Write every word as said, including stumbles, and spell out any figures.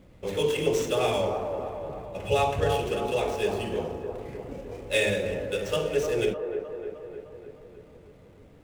Let's go to your style. Apply pressure to the clock says zero. And the toughness in the